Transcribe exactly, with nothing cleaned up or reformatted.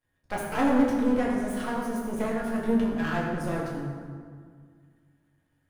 dass alle Mitglieder dieses Hauses dieselbe Vergütung erhalten sollten.